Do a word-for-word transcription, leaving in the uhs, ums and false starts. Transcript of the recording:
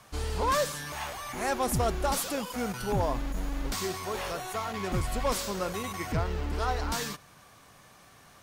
Was? Hä, was war das denn für ein Tor? Okay, ich wollte gerade sagen, der ist sowas von daneben gegangen. drei eins.